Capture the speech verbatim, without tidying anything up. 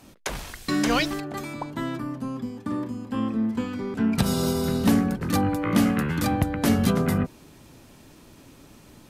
Yoink!